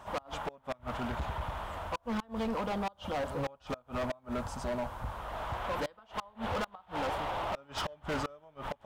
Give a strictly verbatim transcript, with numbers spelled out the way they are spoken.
Ja, Sportwagen natürlich. Hockenheimring oder Nordschleife? Nordschleife, da waren wir letztens auch noch. Selber schrauben oder machen lassen? Also wir schrauben viel selber mit Papa